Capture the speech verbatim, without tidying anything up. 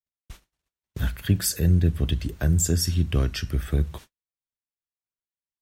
Nach Kriegsende wurde die ansässige deutsche Bevölkerung